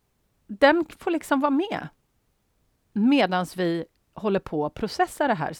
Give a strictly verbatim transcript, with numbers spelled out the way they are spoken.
den får liksom vara med medan vi håller på att processa det här.